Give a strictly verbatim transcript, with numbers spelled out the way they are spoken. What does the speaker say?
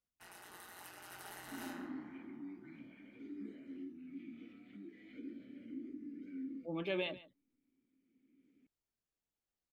我们这边